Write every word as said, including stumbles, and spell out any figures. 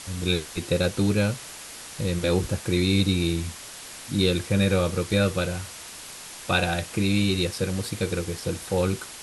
de la literatura. Eh, me gusta escribir y, y el género apropiado para, para escribir y hacer música creo que es el folk.